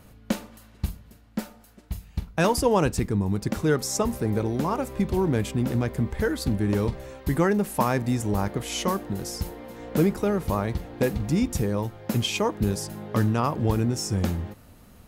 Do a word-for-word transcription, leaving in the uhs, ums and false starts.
I also want to take a moment to clear up something that a lot of people were mentioning in my comparison video regarding the five D's lack of sharpness. Let me clarify that detail and sharpness are not one and the same.